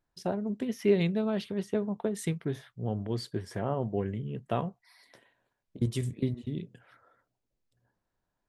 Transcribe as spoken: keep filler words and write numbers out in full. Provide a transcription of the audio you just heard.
sabe, não pensei ainda, eu acho que vai ser alguma coisa simples, um almoço especial, um bolinho e tal. E de, e de-